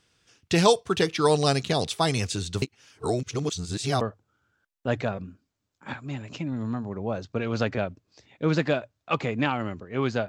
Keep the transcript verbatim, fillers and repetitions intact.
to help protect your online accounts, finances, or like, um, oh man, I can't even remember what it was, but it was like a, it was like a, okay, now I remember. It was a,